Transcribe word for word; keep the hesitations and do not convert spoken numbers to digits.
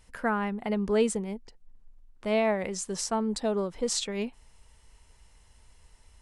crime and emblazon it. There is the sum total of history.